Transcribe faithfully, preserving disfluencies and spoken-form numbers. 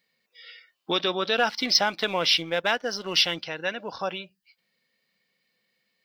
بدو بدو رفتیم سمت ماشین و بعد از روشن کردن بخاری